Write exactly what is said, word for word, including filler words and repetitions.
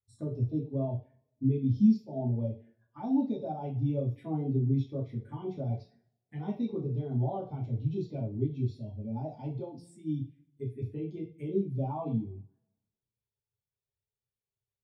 start to think, well, maybe he's fallen away. I look at that idea of trying to restructure contracts, and I think with the Darren Waller contract, you just got to rid yourself of it. I, I don't see if, if they get any value